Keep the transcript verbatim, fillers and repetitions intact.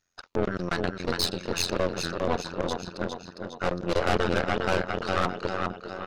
Und meine plötzliche Störung haben wir alle, alle, alle, alle,